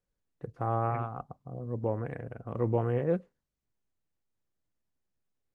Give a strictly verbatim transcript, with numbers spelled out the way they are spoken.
بتاع ربعمية ربعمية اف.